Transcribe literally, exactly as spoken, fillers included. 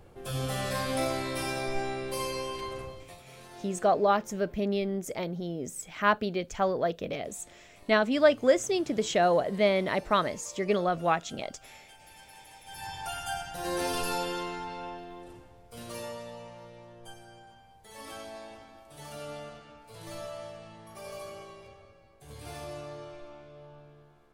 He's got lots of opinions, and he's happy to tell it like it is. Now, if you like listening to the show, then I promise you're going to love watching it.